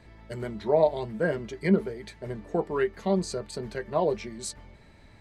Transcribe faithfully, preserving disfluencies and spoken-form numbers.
and then draw on them to innovate and incorporate concepts and technologies